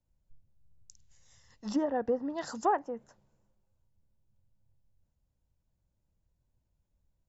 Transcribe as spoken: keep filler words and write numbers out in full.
вера без меня хватит